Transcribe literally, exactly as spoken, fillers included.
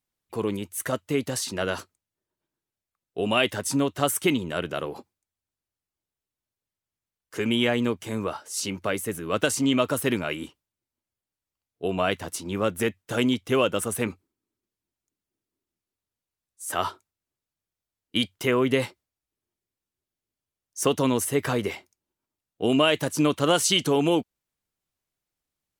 頃に使っていた品だ。お前たちの助けになるだろう。組合の件は心配せず私に任せるがいい。お前たちには絶対に手は出させん。さあ、行っておいで。外の世界でお前たちの正しいと思う